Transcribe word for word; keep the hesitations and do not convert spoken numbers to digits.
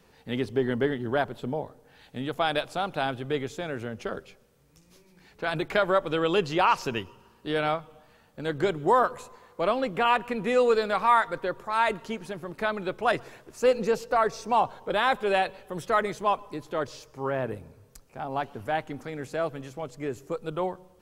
And it gets bigger and bigger, you wrap it some more. And you'll find out sometimes your biggest sinners are in church, trying to cover up with their religiosity, you know, and their good works. What only God can deal with in their heart, but their pride keeps them from coming to the place. Satan just starts small. But after that, from starting small, it starts spreading. Kind of like the vacuum cleaner salesman just wants to get his foot in the door.